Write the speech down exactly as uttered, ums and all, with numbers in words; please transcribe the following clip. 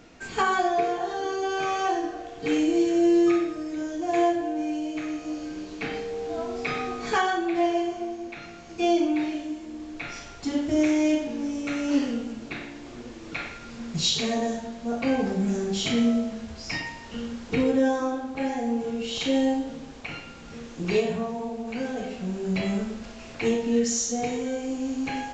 Shut up my old brown shoes, put on a brand new shirt, get home early from work. If you say